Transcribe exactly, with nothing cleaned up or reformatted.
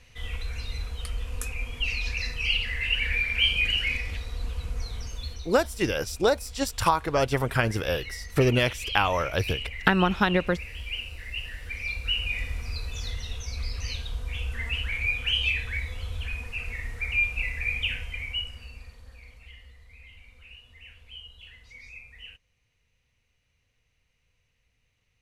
Let's do this. Let's just talk about different kinds of eggs for the next hour, I think. I'm one hundred percent.